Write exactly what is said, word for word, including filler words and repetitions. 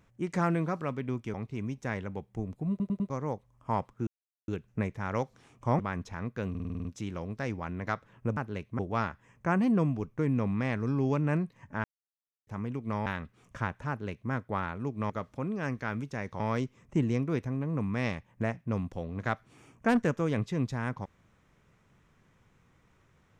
อีกข่าวหนึ่งครับเราไปดูเกี่ยวกับทีมวิจัยระบบภูมิคุ้มกันโรคหอบหืดในทารกของบ้านฉางเกิงจีหลงไต้หวันนะครับระบาดเหล็กบอกว่าการให้นมบุตรด้วยนมแม่ล้วนๆนั้นอาจทำให้ลูกน้องขาดธาตุเหล็กมากกว่าลูกน้องกับผลงานการวิจัยของอ้อยที่เลี้ยงด้วยทั้งน้ำนมแม่และนมผงนะครับการเติบโตอย่างเชื่องช้าของ